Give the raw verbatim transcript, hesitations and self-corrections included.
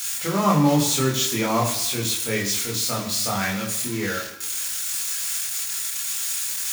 Geronimo searched the officer's face for some sign of fear.